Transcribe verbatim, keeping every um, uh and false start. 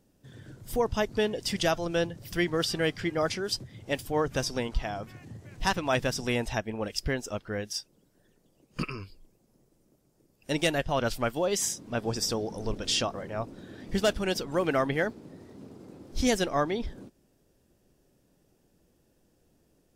Four pikemen, two javelinmen, three mercenary Cretan archers, and four Thessalian cav. Half of my Thessalians having one experience upgrades. And again, I apologize for my voice. My voice is still a little bit shot right now. Here's my opponent's Roman army here. He has an army